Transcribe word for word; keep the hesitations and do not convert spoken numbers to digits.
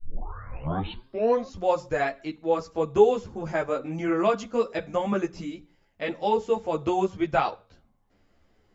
The response was that it was for those who have a neurological abnormality and also for those without.